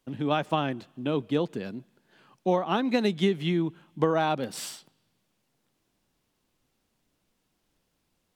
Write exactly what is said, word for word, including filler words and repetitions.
who I find no guilt in, or I'm going to give you Barabbas.